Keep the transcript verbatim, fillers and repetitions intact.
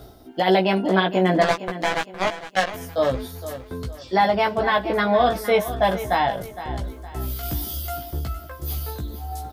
Lalagyan po natin ng dalawang pesos. Lalagyan po natin ng Worcestersauce.